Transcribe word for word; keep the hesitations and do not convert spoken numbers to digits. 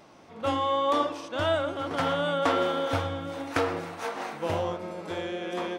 داشتم